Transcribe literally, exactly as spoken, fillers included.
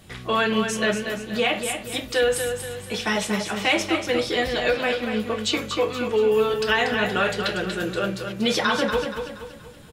Und ähm, jetzt gibt es, ich weiß nicht, auf Facebook bin ich in irgendwelchen Booktube-Gruppen, wo dreihundert Leute drin sind und nicht alle Buch